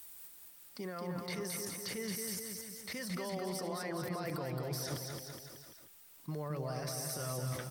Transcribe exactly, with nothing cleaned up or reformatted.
You know, you know his, his, his goals align with my goals, more or less, so